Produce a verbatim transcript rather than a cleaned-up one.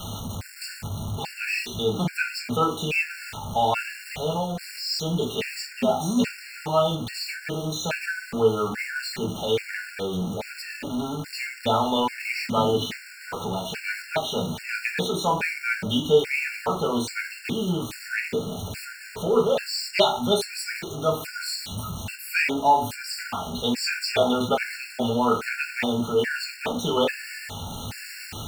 thirteen on panel syndicate. Yeah, mm-hmm. Line where you could pay a mm-hmm. download my collection. This is something D K Marcos used for this. Yeah, this is the first of kind, and, and there's no more and create to it.